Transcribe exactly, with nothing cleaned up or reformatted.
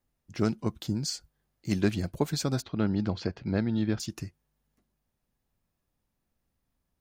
Johns Hopkins, et il devient professeur d'astronomie dans cette même université.